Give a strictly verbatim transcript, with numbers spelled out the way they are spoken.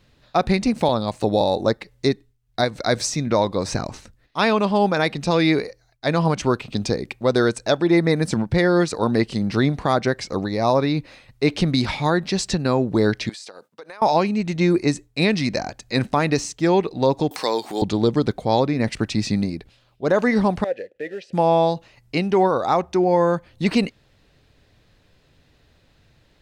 A painting falling off the wall, like it, I've I've seen it all go south. I own a home and I can tell you, I know how much work it can take. Whether it's everyday maintenance and repairs or making dream projects a reality, it can be hard just to know where to start. But now all you need to do is Angie that and find a skilled local pro who will deliver the quality and expertise you need. Whatever your home project, big or small, indoor or outdoor, you can